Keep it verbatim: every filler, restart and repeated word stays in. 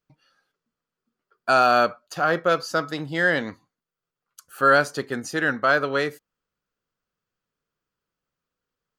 uh, type up something here and for us to consider. And by the way,